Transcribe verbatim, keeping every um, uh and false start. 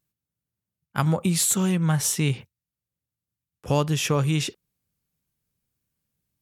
اما عیسی مسیح پادشاهیش